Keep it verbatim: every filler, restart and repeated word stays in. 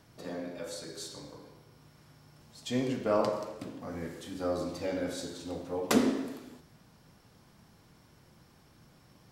ten F six Snow Pro. Let's change your belt on your two thousand ten F six Snow Pro.